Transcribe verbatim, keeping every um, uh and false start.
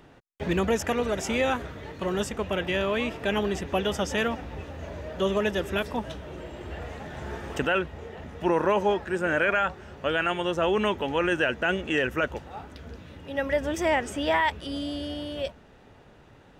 Mi nombre es Carlos García, pronóstico para el día de hoy, gana Municipal dos a cero, dos goles del Flaco. ¿Qué tal? Puro rojo, Cristian Herrera, hoy ganamos dos a uno con goles de Altán y del Flaco. Mi nombre es Dulce García y